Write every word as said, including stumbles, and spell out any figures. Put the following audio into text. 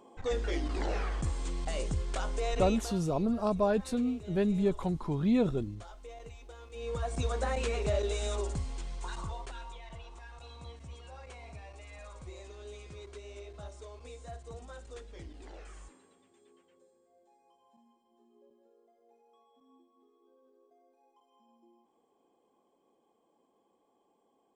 dann zusammenarbeiten, wenn wir konkurrieren.